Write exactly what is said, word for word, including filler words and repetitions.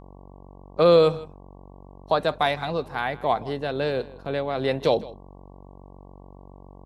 เออพอจะไปครั้งสุดท้ายก่อนที่จะเลิกเขาเรียกว่าเรียนจบ